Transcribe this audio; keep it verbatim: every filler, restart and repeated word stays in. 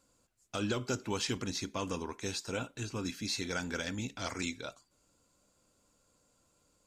El lloc d'actuació principal de l'orquestra és l'edifici Gran Gremi a Riga.